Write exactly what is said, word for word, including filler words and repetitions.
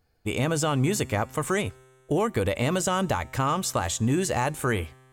the Amazon Music app for free, or go to amazon dot com slash news ad free.